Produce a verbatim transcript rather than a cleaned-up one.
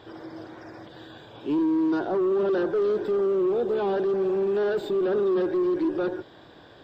إن أول بيت وضع للناس للذي ببكة